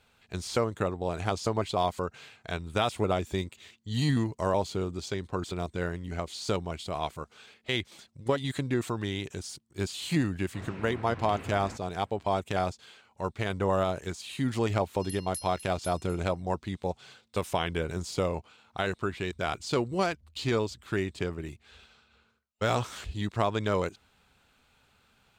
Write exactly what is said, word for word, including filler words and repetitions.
and so incredible and has so much to offer. And that's what I think. You are also the same person out there, and you have so much to offer. Hey, what you can do for me is, is huge. If you can rate my podcast on Apple Podcasts or Pandora, it's hugely helpful to get my podcast out there to help more people to find it. And so I appreciate that. So what kills creativity? Well, you probably know it.